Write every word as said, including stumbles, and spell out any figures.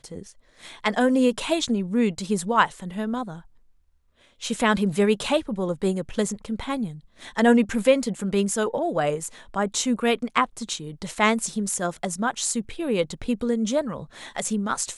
and only occasionally rude to his wife and her mother. She found him very capable of being a pleasant companion, and only prevented from being so always by too great an aptitude to fancy himself as much superior to people in general as he must